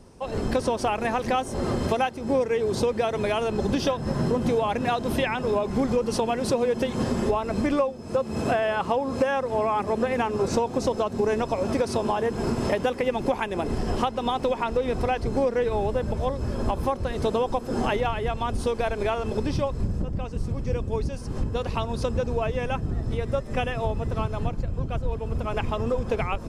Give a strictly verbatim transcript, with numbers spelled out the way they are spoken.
ka soo saarnay halkaas falaati ugu horeeyay uu soo gaaro magaalada Muqdisho runtii waa arrin aad u fiican waa guul dowladda Soomaaliya soo hoyatay waana bilow dad hawl dheer oo aan rabno inaan soo ku soo daadgureyno qaxootiga Soomaaliyeed ee dalka Yemen ku xaniman hadda maanta waxaan loo yimid falaati ugu horeeyay oo waday boqol afartan iyo toddoba qof ayaa ayaa maanta soo gaaray magaalada Muqdisho dadkaas isugu jira qoysas dad xanuunsan dad waayeel ah iyo dad kale oo mataqaana marka dhulkaas walba mataqaana xanuuno u taga